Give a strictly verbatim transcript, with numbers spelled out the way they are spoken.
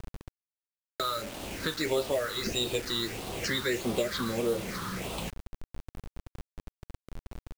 Uh, fifty horsepower A C, fifty three-phase induction motor.